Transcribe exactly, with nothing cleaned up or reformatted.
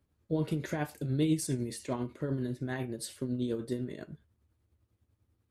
One can craft amazingly strong permanent magnets from neodymium.